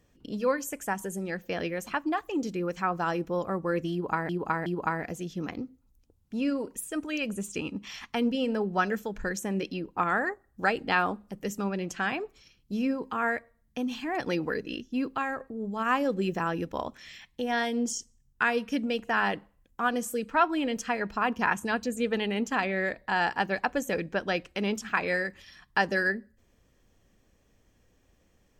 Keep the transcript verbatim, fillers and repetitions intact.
Your successes and your failures have nothing to do with how valuable or worthy you are, you are, you are as a human. You simply existing and being the wonderful person that you are right now at this moment in time, you are inherently worthy. You are wildly valuable. And I could make that honestly probably an entire podcast, not just even an entire uh, other episode, but like an entire other